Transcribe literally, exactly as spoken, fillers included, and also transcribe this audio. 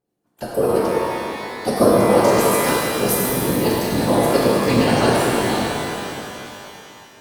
Такой вот, такой вот возраст, как просто мир миров, который примерно